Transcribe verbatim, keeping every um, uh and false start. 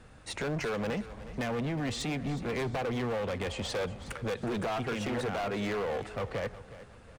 Eastern Germany. Now, when you received, you, about a year old, I guess you said that we got her. She was about a year old. Okay.